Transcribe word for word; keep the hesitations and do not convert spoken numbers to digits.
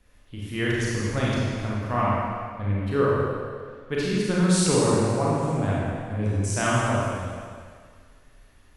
He feared his complaint had become chronic and incurable, but he has been restored in a wonderful manner and is in sound health.